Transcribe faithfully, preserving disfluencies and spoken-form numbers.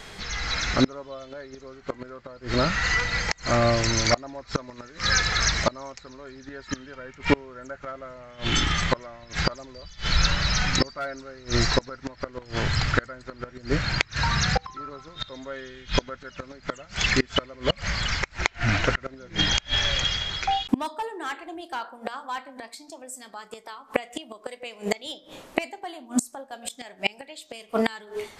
అందులో భాగంగా ఈరోజు తొమ్మిదో తారీఖున వన మహోత్సవం ఉన్నది. వన మహోత్సవంలో ఈజీఎస్ నుండి రైతుకు రెండు ఎకరాల స్థలంలో నూట ఎనభై కొబ్బరి మొక్కలు కేటాయించడం జరిగింది. ఈరోజు తొంభై కొబ్బరి చెట్లను ఇక్కడ ఈ స్థలంలో పెట్టడం జరిగింది. మొక్కలు నాటడమే కాకుండా వాటిని రక్షించవలసిన బాధ్యత ప్రతి ఒక్కరిపై ఉందని పెద్దపల్లి మున్సిపల్ కమిషనర్ వెంకటేష్ పేర్కొన్నారు.